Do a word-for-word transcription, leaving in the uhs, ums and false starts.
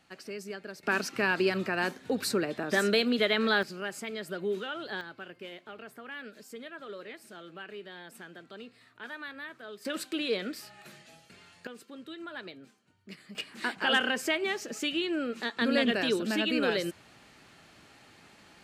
Accés i altres parts que havien quedat obsoletes. També mirarem les ressenyes de Google eh, perquè el restaurant Senyora Dolores, al barri de Sant Antoni, ha demanat als seus clients que els puntuïn malament. Que les ressenyes siguin en negatius, siguin dolents.